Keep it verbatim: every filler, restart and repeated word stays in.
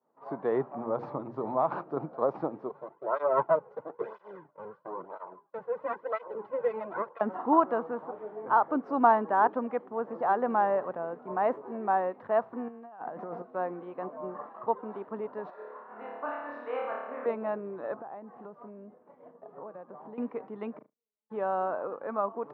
zu daten, was man so macht und was man so für Flyer hat. Das ist ja vielleicht in Tübingen auch ganz gut, dass es ab und zu mal ein Datum gibt, wo sich alle mal oder die meisten mal treffen, also sozusagen die ganzen Gruppen, die politisch das politische Leben in Tübingen beeinflussen oder das linke, die Linke hier immer gut